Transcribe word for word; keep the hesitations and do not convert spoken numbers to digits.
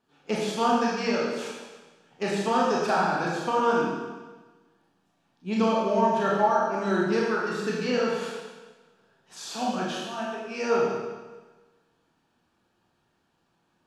It's fun to give. It's fun to tithe. It's fun. You know what warms your heart when you're a giver is to give. It's so much fun to give.